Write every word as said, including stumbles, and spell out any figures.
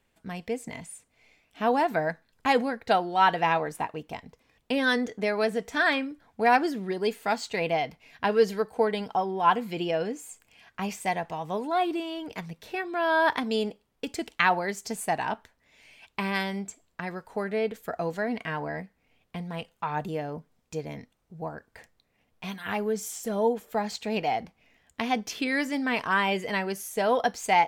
my business. However, I worked a lot of hours that weekend. And there was a time where I was really frustrated. I was recording a lot of videos. I set up all the lighting and the camera. I mean, it took hours to set up. And I recorded for over an hour and my audio didn't work. And I was so frustrated. I had tears in my eyes and I was so upset